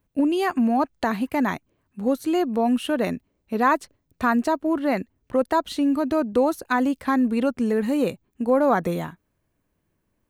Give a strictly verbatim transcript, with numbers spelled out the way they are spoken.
ᱩᱱᱤᱭᱟᱜ ᱢᱚᱛ ᱛᱟᱦᱮᱸᱠᱟᱱᱟᱭ ᱵᱷᱳᱸᱥᱞᱮ ᱵᱚᱝᱥᱚ ᱨᱮᱱ ᱨᱟᱡᱽ ᱛᱷᱟᱧᱡᱟᱵᱷᱩᱨ ᱨᱮᱱ ᱯᱨᱚᱛᱟᱯ ᱥᱤᱝᱦᱚ ᱫᱚ ᱫᱳᱥ ᱟᱞᱤ ᱠᱷᱟᱱ ᱵᱤᱨᱩᱫᱷ ᱞᱟᱹᱲᱦᱟᱹᱭᱮ ᱜᱚᱲᱚ ᱟᱫᱮᱭᱟ ᱾